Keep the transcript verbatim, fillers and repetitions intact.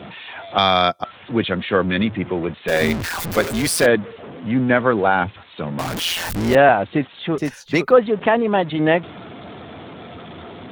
uh, which I'm sure many people would say. But you said you never laughed so much. Yes, it's true. It's true. Because you can imagine it.